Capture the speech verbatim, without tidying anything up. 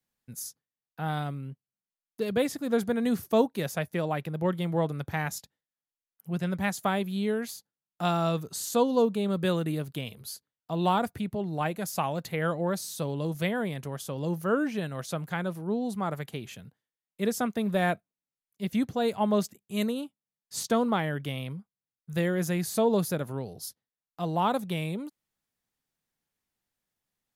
Um, basically, there's been a new focus, I feel like, in the board game world in the past, within the past five years, of solo gameability of games. A lot of people like a solitaire or a solo variant or solo version or some kind of rules modification. It is something that if you play almost any Stonemaier game, there is a solo set of rules. A lot of games